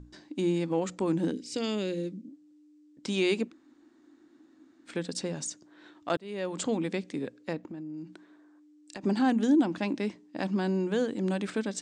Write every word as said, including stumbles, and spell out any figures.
i vores boenhed, så øh, de er ikke flytter til os. Og det er utrolig vigtigt, at man, at man har en viden omkring det. At man ved, at når de flytter til